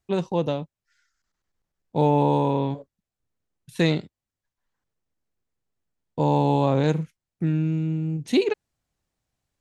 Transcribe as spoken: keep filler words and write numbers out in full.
lo dejo botado. O, sí, o a ver, mm, sí,